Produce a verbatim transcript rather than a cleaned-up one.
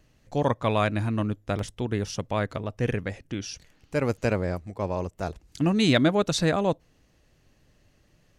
Korkalainen, hän on nyt täällä studiossa paikalla. Tervehdys. Terve, terve ja mukava olla täällä. No niin, ja me voitaisiin aloittaa